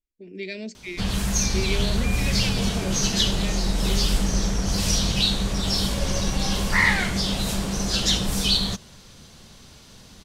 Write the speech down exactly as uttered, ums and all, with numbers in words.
Digamos que pidió, no pidió otra cosa, lo que quiso era despedirse.